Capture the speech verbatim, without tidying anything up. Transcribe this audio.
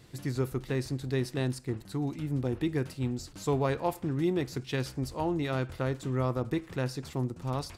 deserve a place in today's landscape too, even by bigger teams. So while often remake suggestions only are applied to rather big classics from the past,